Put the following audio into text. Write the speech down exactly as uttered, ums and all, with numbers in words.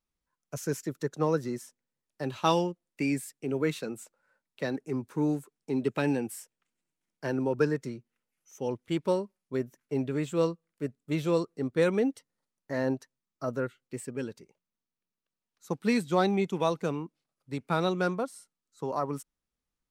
assistive technologies, and how these innovations can improve independence and mobility for people with individual with visual impairment and other disability. So please join me to welcome the panel members. So I will